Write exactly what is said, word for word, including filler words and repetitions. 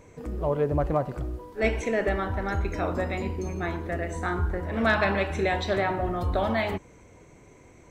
La orele de matematică. Lecțiile de matematică au devenit mult mai interesante. Nu mai avem lecțiile acelea monotone.